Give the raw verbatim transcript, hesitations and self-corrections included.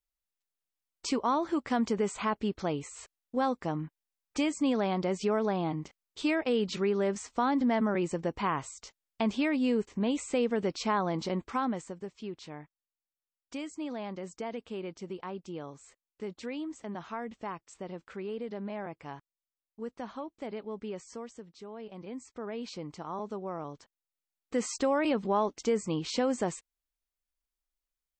To all who come to this happy place, welcome. Disneyland is your land. Here age relives fond memories of the past, and here youth may savor the challenge and promise of the future. Disneyland is dedicated to the ideals, the dreams and the hard facts that have created America, with the hope that it will be a source of joy and inspiration to all the world. The story of Walt Disney shows us